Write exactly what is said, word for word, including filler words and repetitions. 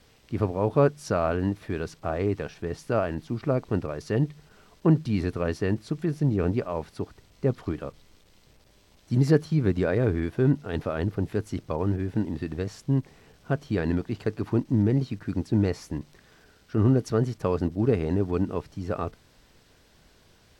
Die Verbraucher zahlen für das Ei der Schwester einen Zuschlag von drei Cent und diese drei Cent subventionieren die Aufzucht der Brüder. Die Initiative Die Eierhöfe, ein Verein von vierzig Bauernhöfen im Südwesten, hat hier eine Möglichkeit gefunden, männliche Küken zu mästen. Schon hundertzwanzigtausend Bruderhähne wurden auf diese Art